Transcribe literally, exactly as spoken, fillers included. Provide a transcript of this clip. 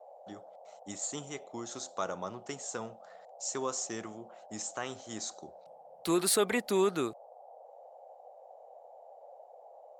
e sem recursos para manutenção, seu acervo está em risco. Tudo sobre tudo.